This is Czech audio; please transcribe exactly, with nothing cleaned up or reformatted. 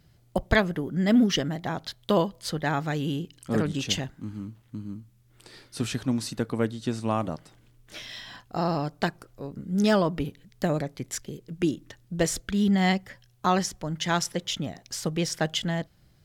opravdu nemůžeme dát to, co dávají rodiče. rodiče. Mm-hmm, mm-hmm. Co všechno musí takové dítě zvládat? Uh, tak mělo by teoreticky být bez plínek, alespoň částečně soběstačné.